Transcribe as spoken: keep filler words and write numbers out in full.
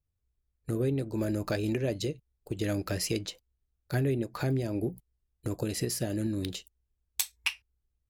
nooba oine kuguma nookahindura gye kugira ngu kasye gye. Kandi oine kuhamya ngu nookoresa esaano nungi.